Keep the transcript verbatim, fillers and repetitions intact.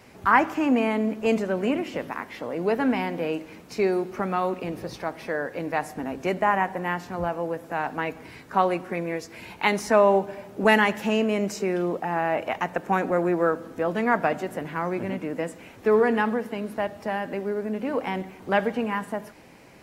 I came in into the leadership actually with a mandate to promote infrastructure investment. I did that at the national level with uh, my colleague premiers. And so when I came into uh, at the point where we were building our budgets and how are we going to do this, there were a number of things that, uh, that we were going to do, and leveraging assets